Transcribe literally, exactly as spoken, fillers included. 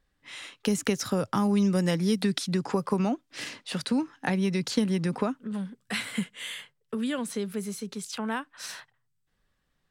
Qu'est-ce qu'être un ou une bonne alliée? De qui, de quoi, comment? Surtout, allié de qui, allié de quoi? Bon, oui, on s'est posé ces questions-là.